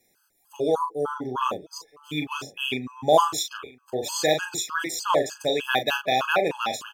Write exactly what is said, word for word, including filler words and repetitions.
Four earned runs. He was a monster for seven straight starts until he had that bad eye last week.